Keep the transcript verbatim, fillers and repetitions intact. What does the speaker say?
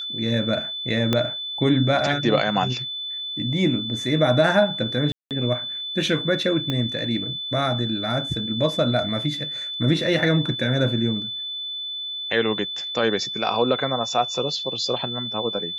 ويا بقى يا بقى كل بقى. ادي بقى يا معلم. تديله بس ايه بعدها؟ انت ما بتعملش غير واحد، تشرب كوبايه شاي وتنام تقريبا بعد العدس بالبصل. لا مفيش، مفيش اي حاجه ممكن تعملها في اليوم ده. حلو جدا. طيب يا سيدي، لا هقول لك انا على ساعات سر اصفر الصراحه اللي انا متعود عليه.